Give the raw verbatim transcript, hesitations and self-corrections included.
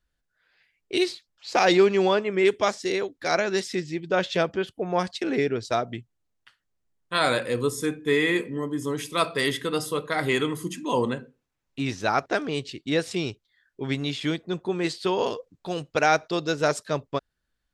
E saiu em um ano e meio para ser o cara decisivo da Champions como artilheiro, sabe? Cara, é você ter uma visão estratégica da sua carreira no futebol, né? Exatamente. E assim, o Vinícius Júnior não começou a comprar todas as campanhas